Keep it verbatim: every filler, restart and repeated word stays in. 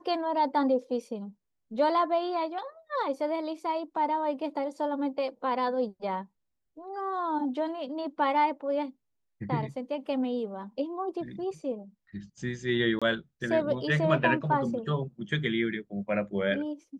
que no era tan difícil. Yo la veía, yo, ay, se desliza ahí parado, hay que estar solamente parado y ya. No, yo ni, ni parada podía estar, sentía que me iba. Es muy Sí, difícil. sí, sí, yo igual. Se Tener, ve- uno y tiene se que ve mantener tan como que fácil. mucho, mucho equilibrio como para poder Y